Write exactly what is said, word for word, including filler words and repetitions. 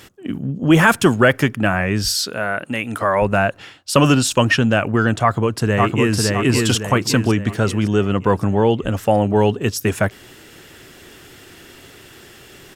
we have to recognize, uh, Nate and Carl, that some of the dysfunction that we're going to talk about today talk about is, today is, is just today, quite simply is, because is, we live in a broken world, in a fallen world. It's the effect